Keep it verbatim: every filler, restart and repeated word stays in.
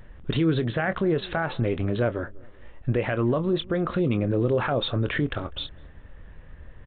But he was exactly as fascinating as ever, and they had a lovely spring cleaning in the little house on the treetops.